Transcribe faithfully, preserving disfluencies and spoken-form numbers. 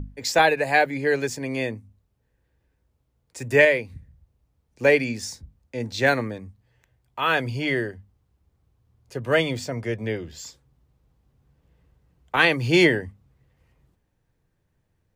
Excited to have you here listening in. Today, ladies and gentlemen, I'm here to bring you some good news. I am here